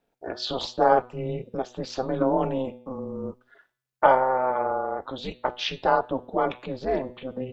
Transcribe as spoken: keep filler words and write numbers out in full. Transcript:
eh, sono stati la stessa Meloni, mh, ha così ha citato qualche esempio dei